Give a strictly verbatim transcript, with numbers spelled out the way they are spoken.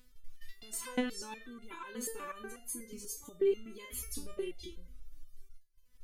Deshalb sollten wir alles daran setzen, dieses Problem jetzt zu bewältigen.